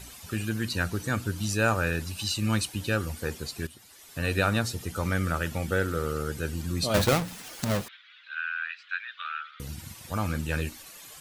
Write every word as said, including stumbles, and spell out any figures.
Plus de buts, il y a un côté un peu bizarre et difficilement explicable en fait, parce que l'année dernière c'était quand même la ribambelle, euh, David Luiz, ouais. tout ça. Ouais. Euh, et cette année, bah, voilà, on aime bien les